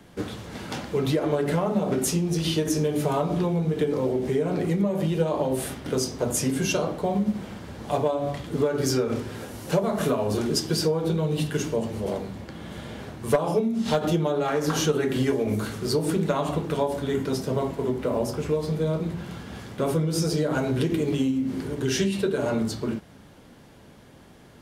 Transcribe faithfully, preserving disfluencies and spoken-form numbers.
Und die Amerikaner beziehen sich jetzt in den Verhandlungen mit den Europäern immer wieder auf das pazifische Abkommen, aber über diese Tabakklausel ist bis heute noch nicht gesprochen worden. Warum hat die malaysische Regierung so viel Nachdruck darauf gelegt, dass Tabakprodukte ausgeschlossen werden? Dafür müssen Sie einen Blick in die Geschichte der Handelspolitik